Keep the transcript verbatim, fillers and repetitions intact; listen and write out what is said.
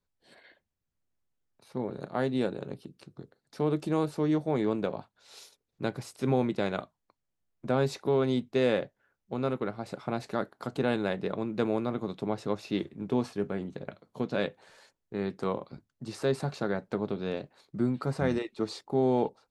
そうね、アイディアだよね、結局。ちょうど昨日そういう本読んだわ。なんか質問みたいな。男子校にいて、女の子にはし話しか、かけられないで、おんでも女の子と飛ばしてほしい。どうすればいいみたいな答え。えっと、実際作者がやったことで、文化祭うん。で女子校